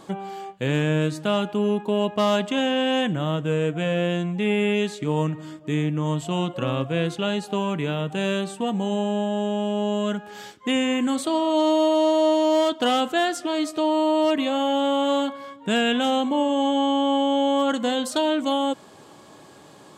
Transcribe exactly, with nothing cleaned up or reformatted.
Esta tu copa llena de bendición, dinos otra vez la historia de su amor. Dinos otra vez la historia del amor del Salvador.